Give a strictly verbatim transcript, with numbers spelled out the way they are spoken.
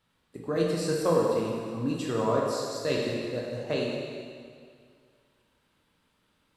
The greatest authority on meteorites stated that the Hague